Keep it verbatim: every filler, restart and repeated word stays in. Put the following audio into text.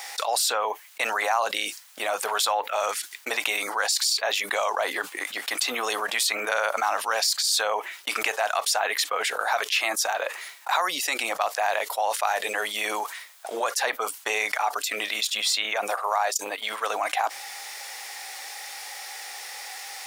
also in reality, you know, the result of mitigating risks as you go, right? You're you're continually reducing the amount of risks so you can get that upside exposure or have a chance at it. How are you thinking about that at Qualified, and are you, what type of big opportunities do you see on the horizon that you really want to capture?